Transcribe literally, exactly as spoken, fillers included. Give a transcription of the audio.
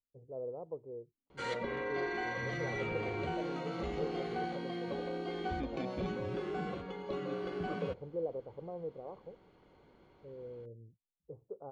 Es la verdad, porque realmente creo que la gente necesita directamente eso. Um, y, por ejemplo, en la plataforma donde trabajo, eh, esto,